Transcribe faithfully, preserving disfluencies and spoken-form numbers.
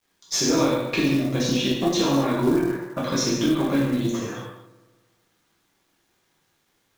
C'est là qu'ils vont pacifier entièrement la Gaule après ces deux campagnes militaires.